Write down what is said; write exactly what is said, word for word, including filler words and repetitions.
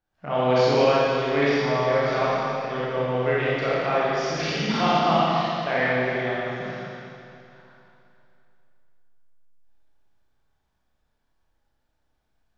然后我说你为什么没有想好怎么用 Roam Over 连转发一个视频吗？大概是这个样子。